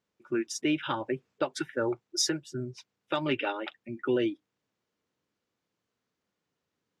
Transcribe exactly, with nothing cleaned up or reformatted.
Include Steve Harvey, Doctor Phil, The Simpsons, Family Guy, and Glee.